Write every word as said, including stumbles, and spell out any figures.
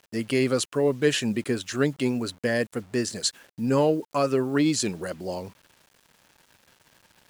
They gave us prohibition because drinking was bad for business. No other reason, Reblong.